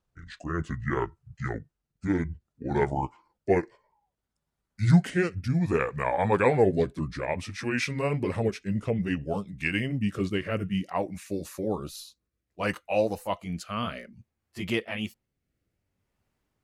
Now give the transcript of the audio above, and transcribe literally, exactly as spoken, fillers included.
And granted, yeah, you know, good, whatever, but you can't do that now. I'm like, I don't know, like, their job situation then, but how much income they weren't getting because they had to be out in full force, like, all the fucking time to get anything.